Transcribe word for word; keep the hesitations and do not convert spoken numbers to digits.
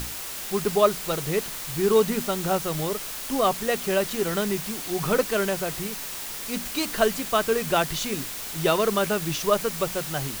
Football स्पर्धेत विरोधी संघासमोर तू आपल्या खेळाची रणनीती उघड करण्यासाठी इतकी खालची पातळी गाठशील यावर माझा विश्वासच बसत नाही.